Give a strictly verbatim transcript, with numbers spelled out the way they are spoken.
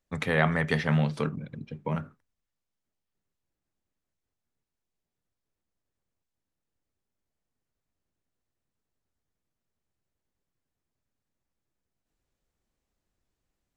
Che a me piace molto il, il Giappone.